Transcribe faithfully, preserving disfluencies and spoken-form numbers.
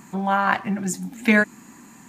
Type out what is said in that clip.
a lot, and it was very